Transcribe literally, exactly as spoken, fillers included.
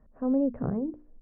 How many times?